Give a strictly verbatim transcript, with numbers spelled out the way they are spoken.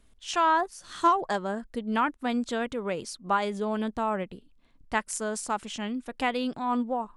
Charles, however, could not venture to race by his own authority, taxes sufficient for carrying on war.